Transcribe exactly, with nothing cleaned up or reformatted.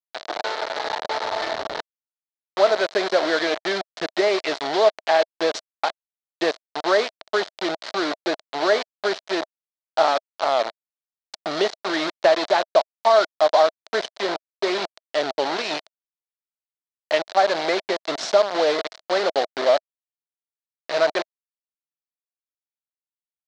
One of the things that we are going to do today is look at this, this great Christian truth, this great Christian uh, um, mystery that is at the heart of our Christian faith and belief, and try to make it in some way explainable to us. And I'm going to